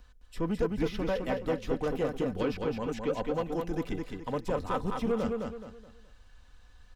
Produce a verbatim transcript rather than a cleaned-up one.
ছবিটা দৃশ্যটা একদল ছোকরাকে একজন বয়স্ক মানুষকে অপমান করতে দেখে আমার যা রাগ হচ্ছিল না।